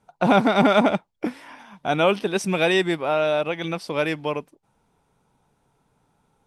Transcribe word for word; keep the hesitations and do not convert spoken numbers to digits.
انا قلت الاسم غريب، يبقى الراجل نفسه غريب برضه.